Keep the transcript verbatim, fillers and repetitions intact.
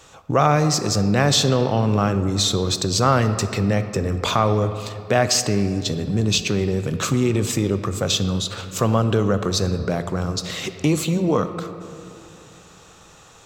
Rise is a national online resource designed to connect and empower backstage and administrative and creative theater professionals from underrepresented backgrounds. If you work